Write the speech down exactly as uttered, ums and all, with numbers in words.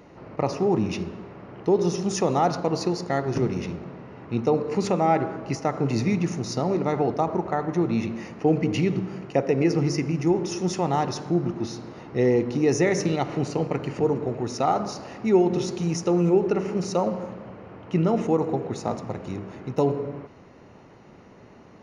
para a sua origem. Todos os funcionários para os seus cargos de origem. Então, o funcionário que está com desvio de função, ele vai voltar para o cargo de origem. Foi um pedido que até mesmo recebi de outros funcionários públicos é, que exercem a função para que foram concursados e outros que estão em outra função que não foram concursados para aquilo. Então,